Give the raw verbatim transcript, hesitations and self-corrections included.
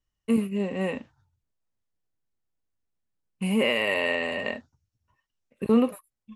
ええ、ええ、ええ。どの、